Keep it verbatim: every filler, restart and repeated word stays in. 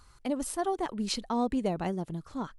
and it was settled that we should all be there by eleven o'clock.